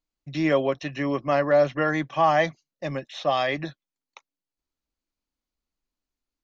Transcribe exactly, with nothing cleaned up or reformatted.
idea what to do with my Raspberry Pi. Emmett sighed.